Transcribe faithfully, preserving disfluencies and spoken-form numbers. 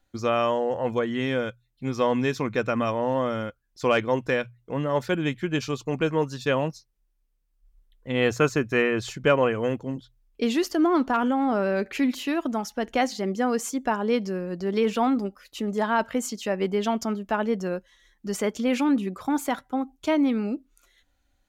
nous a envoyé, euh, qui nous a emmenés sur le catamaran, euh, sur la Grande Terre. On a en fait vécu des choses complètement différentes. Et ça, c'était super dans les rencontres. Et justement, en parlant euh, culture, dans ce podcast, j'aime bien aussi parler de, de légendes. Donc, tu me diras après si tu avais déjà entendu parler de, de cette légende du grand serpent Kanemou.